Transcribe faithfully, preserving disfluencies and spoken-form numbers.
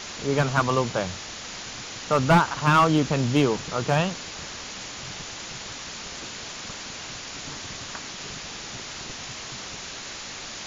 You can have a look there. So that's how you can view, okay?